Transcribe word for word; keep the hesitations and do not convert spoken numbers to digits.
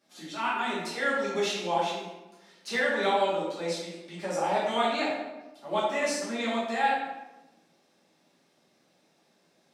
Seriously, I, I am terribly wishy-washy, terribly all over the place because I have no idea. I want this, or maybe I want that.